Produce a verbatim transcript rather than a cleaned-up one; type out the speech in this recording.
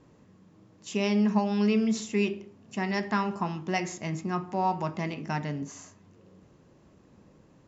Cheang Hong Lim Street Chinatown Complex and Singapore Botanic Gardens